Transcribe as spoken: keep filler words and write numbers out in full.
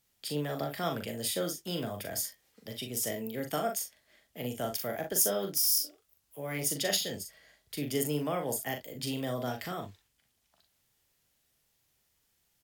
gmail dot com. Again, the show's email address that you can send your thoughts, any thoughts for episodes, or any suggestions to Disney Marvels at gmail dot com.